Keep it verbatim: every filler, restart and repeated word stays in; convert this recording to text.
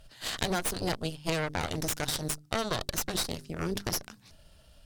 And that's something that we hear about in discussions a lot, especially if you're on Twitter.